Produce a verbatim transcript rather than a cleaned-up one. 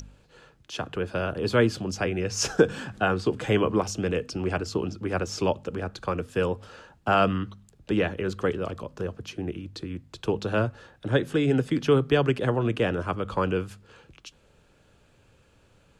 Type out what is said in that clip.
chat with her. It was very spontaneous, um, sort of came up last minute, and we had a sort of, we had a slot that we had to kind of fill. Um, but yeah, it was great that I got the opportunity to to talk to her, and hopefully in the future we'll be able to get her on again and have a kind of